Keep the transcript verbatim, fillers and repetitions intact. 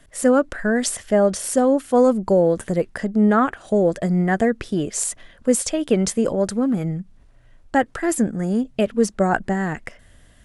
So a purse filled so full of gold that it could not hold another piece was taken to the old woman. But presently it was brought back.